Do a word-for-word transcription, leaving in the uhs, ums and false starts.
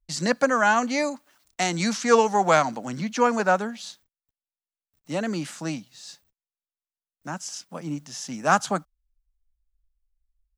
He's nipping around you and you feel overwhelmed. But when you join with others, the enemy flees. That's what you need to see. That's what